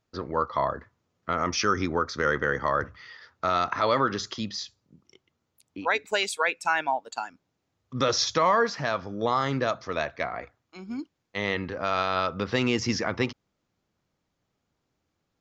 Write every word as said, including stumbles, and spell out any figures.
doesn't work hard. I'm sure he works very, very hard. Uh, however, just keeps right place, right time, all the time. The stars have lined up for that guy, mm-hmm. and uh, the thing is, he's I think